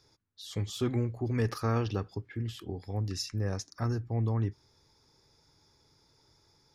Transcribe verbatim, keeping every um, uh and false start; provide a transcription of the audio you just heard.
Son second court-métrage la propulse au rang des cinéastes indépendants les plus connus.